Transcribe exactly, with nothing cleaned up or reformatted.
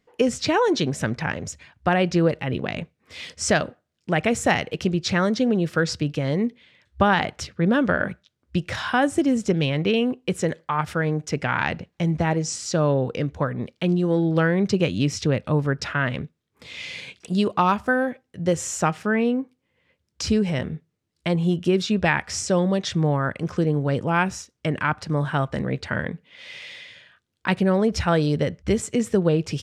is challenging sometimes, but I do it anyway. So like I said, it can be challenging when you first begin, but remember, because it is demanding, it's an offering to God, and that is so important, and you will learn to get used to it over time. You offer this suffering to Him, and He gives you back so much more, including weight loss and optimal health in return. I can only tell you that this is the way to